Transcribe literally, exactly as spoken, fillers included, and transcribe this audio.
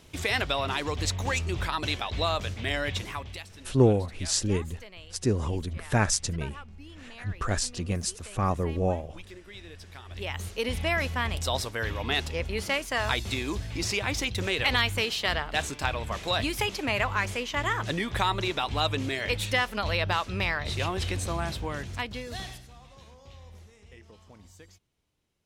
Annabelle and I wrote this great new comedy about love and marriage and how destiny... Floor he slid, still holding fast to me, and pressed against the farther wall. We can agree that it's a comedy. Yes, it is very funny. It's also very romantic. If you say so. I do. You see, I say tomato. And I say shut up. That's the title of our play. You say tomato, I say shut up. A new comedy about love and marriage. It's definitely about marriage. She always gets the last word. I do. April twenty-sixth.